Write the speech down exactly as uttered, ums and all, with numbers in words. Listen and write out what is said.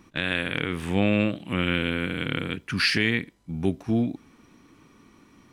euh, vont euh, toucher beaucoup